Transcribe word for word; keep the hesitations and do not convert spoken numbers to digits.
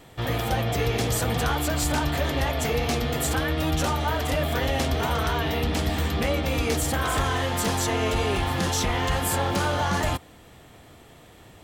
Reflecting, some dots are stuck connecting. It's time to draw a different line. Maybe it's time to take the chance of a life.